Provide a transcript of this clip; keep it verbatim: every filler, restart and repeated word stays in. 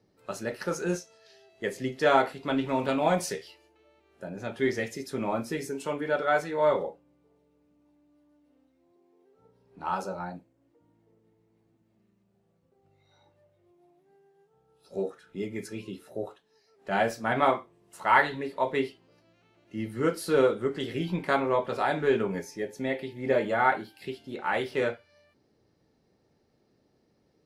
was Leckeres ist. Jetzt liegt da, kriegt man nicht mehr unter neunzig. Dann ist natürlich sechzig zu neunzig sind schon wieder dreißig Euro. Nase rein. Frucht. Hier geht's richtig Frucht. Da ist manchmal, frage ich mich, ob ich die Würze wirklich riechen kann oder ob das Einbildung ist. Jetzt merke ich wieder, ja, ich kriege die Eiche